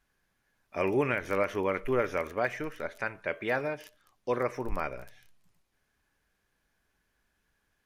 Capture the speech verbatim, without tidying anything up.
Algunes de les obertures dels baixos estan tapiades o reformades.